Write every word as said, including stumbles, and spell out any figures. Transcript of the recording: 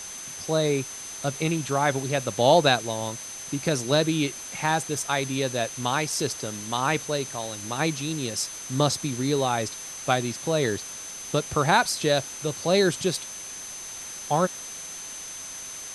play of any drive where we had the ball that long, because Lebby has this idea that my system, my play calling, my genius must be realized by these players. But perhaps, Jeff, the players just aren't